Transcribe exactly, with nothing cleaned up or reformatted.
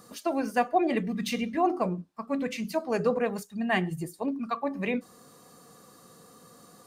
что вы запомнили, будучи ребенком, какое-то очень теплое, доброе воспоминание с детства? Он на какое-то время